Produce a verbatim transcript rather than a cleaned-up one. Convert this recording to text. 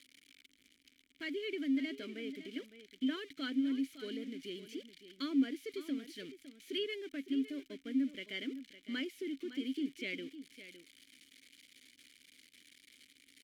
పదిహేడు వందల తొంభై ఒకటిలో లార్డ్ కార్న్వాలిస్ కోలర్ను జయించి ఆ మరుసటి సంవత్సరం శ్రీరంగపట్నంతో ఒప్పందం ప్రకారం మైసూరుకు తిరిగి ఇచ్చాడు.